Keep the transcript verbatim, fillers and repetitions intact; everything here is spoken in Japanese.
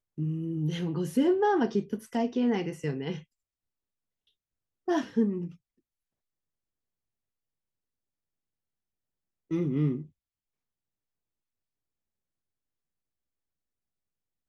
うん、でもごせんまんはきっと使い切れないですよね。多分。うんうん。